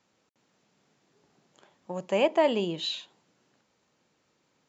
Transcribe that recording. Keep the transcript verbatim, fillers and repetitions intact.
вот это лишь